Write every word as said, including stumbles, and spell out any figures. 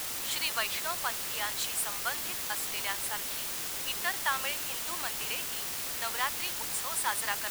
श्री वैष्णव पंथीयांशी संबंधित असलेल्यांसारखी इतर तामिळ हिंदू मंदिरेही नवरात्री उत्सव साजरा करतात।